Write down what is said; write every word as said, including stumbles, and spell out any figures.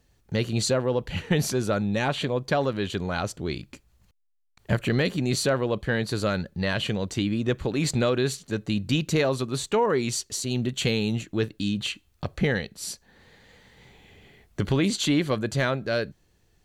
making several appearances on national television last week. After making these several appearances on national T V, the police noticed that the details of the stories seemed to change with each appearance. The police chief of the town uh,